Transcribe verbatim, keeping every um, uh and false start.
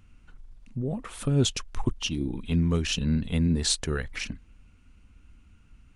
What first put you in motion in this direction?